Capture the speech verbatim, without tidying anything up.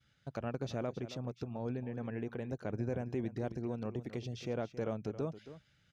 ಕರ್ನಾಟಕ ಶಾಲಾ ಪರೀಕ್ಷೆ ಮತ್ತು ಮೌಲ್ಯ ನಿರ್ಣಯ ಮಂಡಳಿ ಕಡೆಯಿಂದ ಕರೆದಿದ್ದಾರೆ ಅಂತ ವಿದ್ಯಾರ್ಥಿಗಳು ಒಂದು ನೋಟಿಫಿಕೇಶನ್ ಶೇರ್ ಆಗ್ತಾ ಇರುವಂತದ್ದು.